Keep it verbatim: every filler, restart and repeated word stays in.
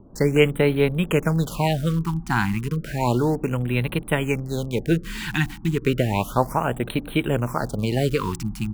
ใจเย็นใจเย็นนี่แกต้องมีค่าห้องต้องจ่ายนี่ก็ต้องพาลูกไปโรงเรียนให้แกใจเย็นๆอย่าเพิ่งอะไรไม่อย่าไปด่าเขาเขาอาจจะคิดคิดเลยนะเขาอาจจะไม่ไล่แกออกจริง